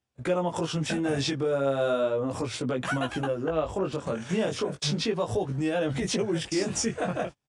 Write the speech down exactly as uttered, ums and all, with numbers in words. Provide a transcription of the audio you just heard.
قال ما نخرجش نمشي نجيب ما نخرجش باك ما كاين لا خرج اخويا الدنيا شوف تشنتي في اخوك الدنيا ما كاين حتى مشكل